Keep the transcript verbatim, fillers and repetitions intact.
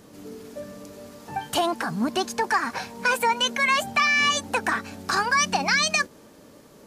天下無敵とか遊んで暮らしたいとか考えてないだ。